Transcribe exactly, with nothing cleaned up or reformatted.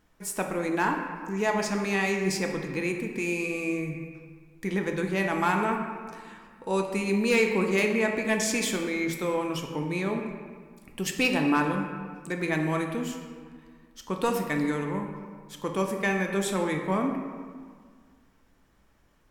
Στα πρωινά διάβασα μία είδηση από την Κρήτη, τη, τη Λεβεντογένα μάνα, ότι μία οικογένεια πήγαν σύσσωμοι στο νοσοκομείο. Τους πήγαν μάλλον, δεν πήγαν μόνοι τους. Σκοτώθηκαν, Γιώργο. Σκοτώθηκαν εντός εισαγωγικών.